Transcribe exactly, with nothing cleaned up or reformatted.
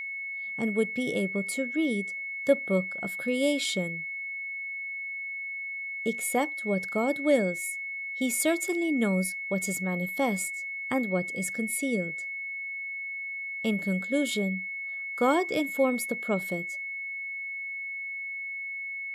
and would be able to read the book of creation. Except what God wills, he certainly knows what is manifest and what is concealed. In conclusion, God informs the prophet